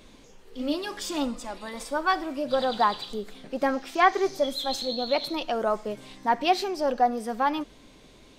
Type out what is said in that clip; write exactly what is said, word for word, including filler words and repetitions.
W imieniu księcia Bolesława drugiego Rogatki witam kwiat rycerstwa średniowiecznej Europy na pierwszym zorganizowanym